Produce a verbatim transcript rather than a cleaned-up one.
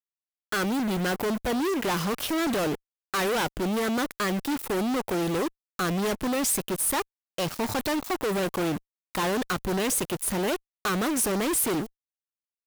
আমি বীমা কোম্পানীৰ গ্ৰাহক সেৱা দল আৰু আপুনি আমাক আনকি ফোন নকৰিলেও আমি আপোনাৰ চিকিৎসা এশ শতাংশ কভাৰ কৰিম কাৰণ আপোনাৰ চিকিৎসালয়ে আমাক জনাইছিল।